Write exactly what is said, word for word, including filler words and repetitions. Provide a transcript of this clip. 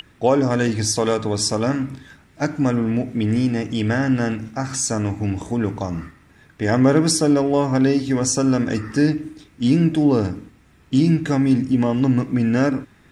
قال عليه الصلاة والسلام Akmalul mu'minine imanen ahsanuhum huluqan. Peygamberimiz sallallahu aleyhi ve sellem aytdi, eng to'la, eng kamil imonli mu'minlar